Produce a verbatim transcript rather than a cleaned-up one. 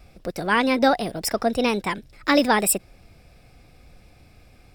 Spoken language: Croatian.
putovanja do europskog kontinenta, ali dvadeset